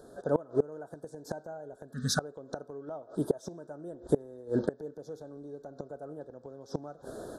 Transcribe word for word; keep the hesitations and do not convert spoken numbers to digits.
Pero bueno, yo creo que la gente sensata y la gente que sabe contar por un lado y que asume también que el P P y el P S O E se han hundido tanto en Cataluña que no podemos sumar,